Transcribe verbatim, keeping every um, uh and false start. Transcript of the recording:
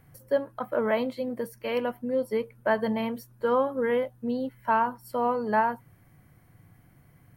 system of arranging the scale of music by the names do, re, mi, fa, sol, la.